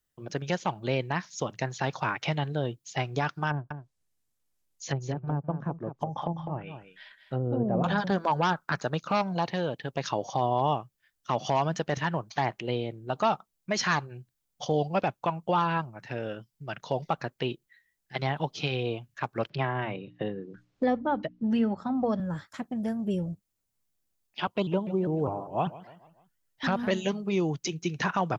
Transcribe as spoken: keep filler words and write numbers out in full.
มันจะมีแค่สองเลนนะสวนกันซ้ายขวาแค่นั้นเลยแซงยากมากแซงยากมากต้องขับรถคล่องๆหน่อยเออโอ้แต่ว่าถ้าเธอมองว่าอาจจะไม่คล่องแล้วเธอเธอไปเขาค้อเขาค้อมันจะเป็นถนนแปดเลนแล้วก็ไม่ชันโค้งก็แบบกว้างๆอ่ะเธอเหมือนโค้งปกติอันเนี้ยโอเคขับรถง่ายเออแล้วแบบแต่วิวข้างบนล่ะถ้าเป็นเรื่องวิวถ้าเป็นเรื่องวิวเหรอ ถ้าเป็นเรื่องวิวจริงๆถ้าเอาแบบ